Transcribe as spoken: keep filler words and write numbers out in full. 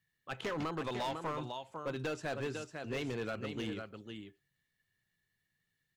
I can't remember, the, I can't law remember firm, the law firm, but it does have his does have name in it, I believe. I believe.